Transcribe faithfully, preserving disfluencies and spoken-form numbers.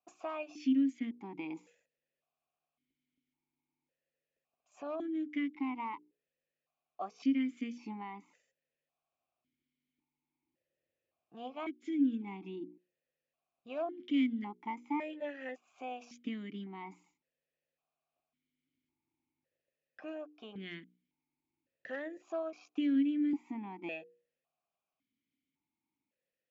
さいふるさとです。総務課からお知らせします。にがつになり、よんけんの火災が発生しております。空気が乾燥しておりますので、